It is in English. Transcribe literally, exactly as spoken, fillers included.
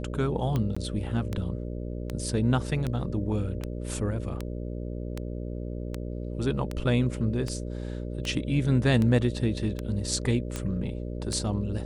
go on as we have done and say nothing about the word forever? Was it not plain from this that she even then meditated an escape from me to some